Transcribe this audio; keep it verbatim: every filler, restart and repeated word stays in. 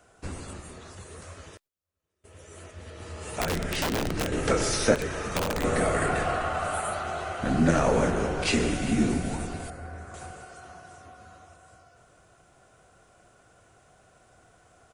I killed that pathetic bodyguard, and now I will kill you.